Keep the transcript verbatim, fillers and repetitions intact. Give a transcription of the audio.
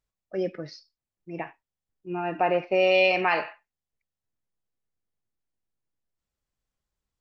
Oye, pues mira, no me parece mal.